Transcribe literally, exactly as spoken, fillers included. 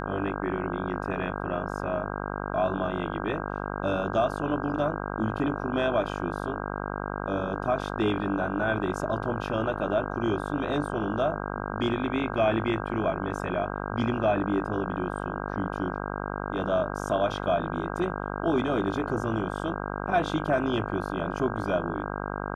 örnek veriyorum İngiltere, Fransa, Almanya gibi. Daha sonra buradan ülkeni kurmaya başlıyorsun. Taş devrinden neredeyse atom çağına kadar kuruyorsun ve en sonunda belirli bir galibiyet türü var. Mesela bilim galibiyeti alabiliyorsun, kültür ya da savaş galibiyeti. Oyunu öylece kazanıyorsun. Her şeyi kendin yapıyorsun yani. Çok güzel bir oyun.